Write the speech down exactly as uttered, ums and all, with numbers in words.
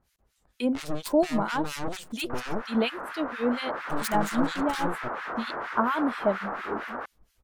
In Toma liegt die längste Höhle Namibias, die Arnhem-Höhle.